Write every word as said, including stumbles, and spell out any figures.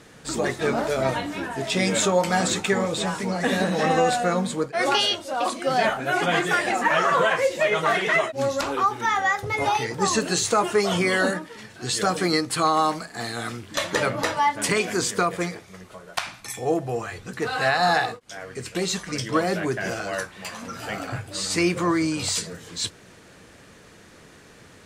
It's like the, uh, the Chainsaw Massacre or something like that, one of those films with... Okay, it's good. That's what I did. I regret. Like, I'm okay, this is the stuffing here, the stuffing in Tom, and I'm going to take the stuffing... Oh boy, look at that. It's basically bread with uh, uh, savory...